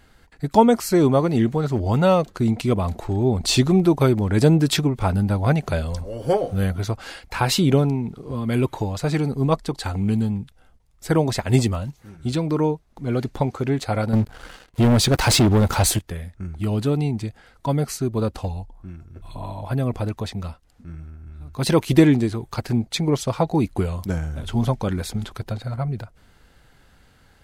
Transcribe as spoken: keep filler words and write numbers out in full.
껌엑스의 음악은 일본에서 워낙 그 인기가 많고 지금도 거의 뭐 레전드 취급을 받는다고 하니까요. 오호. 네, 그래서 다시 이런 어, 멜로코어, 사실은 음악적 장르는 새로운 것이 아니지만 음. 이 정도로 멜로디 펑크를 잘하는 이용화 씨가 다시 일본에 갔을 때 음. 여전히 이제 껌엑스보다 더 음. 어, 환영을 받을 것인가 음. 것이라고 기대를 이제 같은 친구로서 하고 있고요. 네. 네, 좋은 성과를 냈으면 좋겠다는 생각을 합니다.